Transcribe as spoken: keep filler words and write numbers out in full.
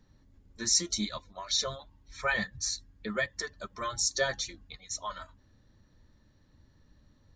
The city of Marchand, France, erected a bronze statue in his honor.